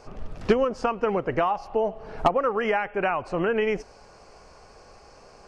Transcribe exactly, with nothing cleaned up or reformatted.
doing something with the gospel, I want to react it out. So I'm going to need